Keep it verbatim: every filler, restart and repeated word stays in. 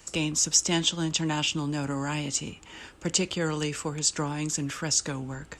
gained substantial international notoriety, particularly for his drawings and fresco work.